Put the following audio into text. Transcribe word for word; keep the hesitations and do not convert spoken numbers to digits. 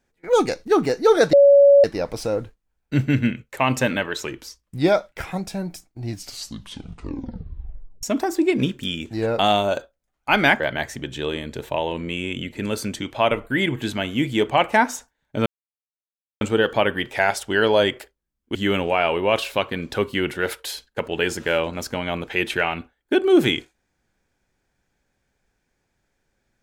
You'll get, you'll get, you'll get the at the episode. Content never sleeps. Yeah, content needs to sleep sometime. Sometimes we get neepy. Yeah. Uh, I'm Mac at Maxi Bajillion to follow me. You can listen to Pot of Greed, which is my Yu-Gi-Oh podcast. And on Twitter at Pot of Greed Cast. We're like with you in a while. We watched fucking Tokyo Drift a couple days ago, and that's going on the Patreon. Good movie.